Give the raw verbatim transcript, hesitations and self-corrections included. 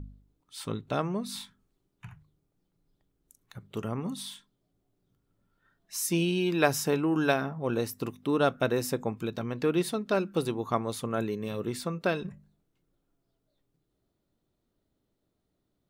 soltamos, capturamos. Si la célula o la estructura parece completamente horizontal, pues dibujamos una línea horizontal.